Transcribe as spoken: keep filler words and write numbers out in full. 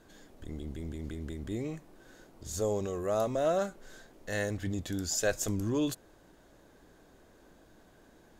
Bing, bing, bing, bing, bing, bing, bing. Zonorama. And we need to set some rules.